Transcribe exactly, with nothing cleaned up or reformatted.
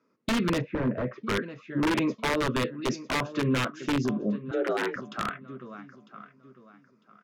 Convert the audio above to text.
Even if you're an expert, if you're reading expert, all of it is often not feasible due to lack of time.